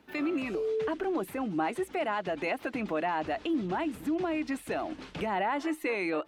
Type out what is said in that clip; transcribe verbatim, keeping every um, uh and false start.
Feminino, a promoção mais esperada desta temporada em mais uma edição. Garage Sale,